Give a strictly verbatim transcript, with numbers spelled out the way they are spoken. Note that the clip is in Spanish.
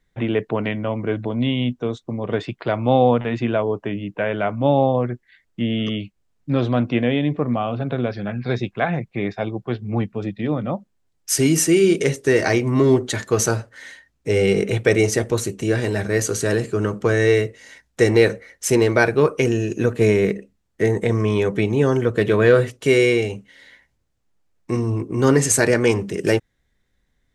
y le ponen nombres bonitos como Reciclamores y la botellita del amor y nos mantiene bien informados en relación al reciclaje, que es algo pues muy positivo, ¿no? Sí, sí, este, hay muchas cosas, eh, experiencias positivas en las redes sociales que uno puede tener. Sin embargo, el, lo que, en, en mi opinión, lo que yo veo es que mm, no necesariamente.